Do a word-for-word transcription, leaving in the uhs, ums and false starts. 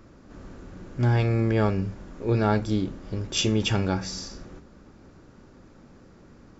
Naengmyeon Unagi and Chimichangas